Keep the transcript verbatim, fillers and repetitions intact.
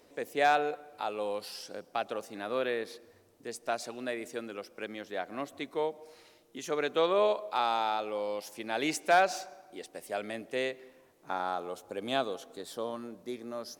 especial a los patrocinadores de esta segunda edición de los premios Diagnóstico y, sobre todo, a los finalistas y especialmente a los premiados, que son dignos